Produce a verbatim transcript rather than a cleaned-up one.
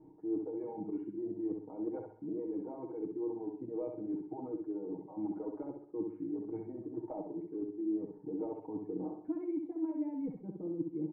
că avem un președinte ales nelegal, care pe urmă cineva să ne spună că am încălcat totuși președintele statului, și trebuie ține legal și constituțional. Care e cea mai realistă soluție?